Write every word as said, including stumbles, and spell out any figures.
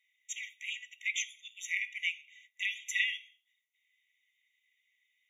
sort of painted the picture of what was happening downtown.